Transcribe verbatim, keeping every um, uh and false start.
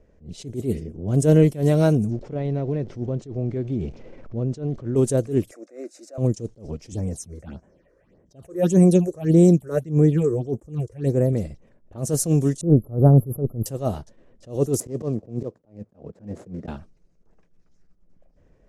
십일일 원전을 겨냥한 우크라이나군의 두 번째 공격이 원전 근로자들 교대에 지장을 줬다고 주장했습니다. 자포리아주 행정부 관리인 블라디미르 로고프는 텔레그램에 방사성 물질 저장시설 근처가 적어도 세 번 공격당했다고 전했습니다.